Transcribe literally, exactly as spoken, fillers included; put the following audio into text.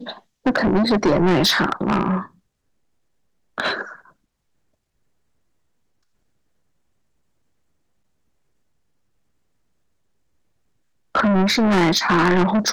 那肯定是点奶茶了。可能是奶茶，然后